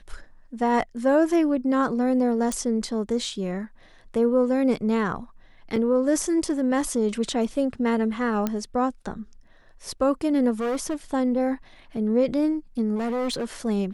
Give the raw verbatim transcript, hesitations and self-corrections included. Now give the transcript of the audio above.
that though they would not learn their lesson till this year, they will learn it now, and will listen to the message which I think Madam How has brought them, spoken in a voice of thunder and written in letters of flame.